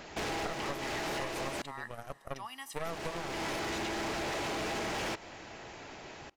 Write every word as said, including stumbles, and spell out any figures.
Join us for